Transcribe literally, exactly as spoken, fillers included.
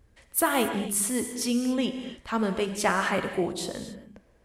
再一次经历他们被加害的过程。